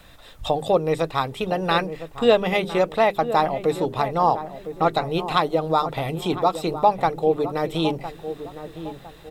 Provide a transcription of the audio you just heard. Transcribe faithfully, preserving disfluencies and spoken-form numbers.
ของคนในสถานที่นั้นๆเพื่อไม่ให้เชื้อแพร่กระจายออกไปสู่ภายนอกนอกจากนี้ไทยยังวางแผนฉีดวัคซีนป้องกันโควิด สิบเก้า